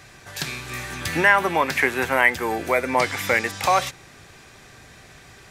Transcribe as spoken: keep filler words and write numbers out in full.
Now the monitor is at an angle where the microphone is partially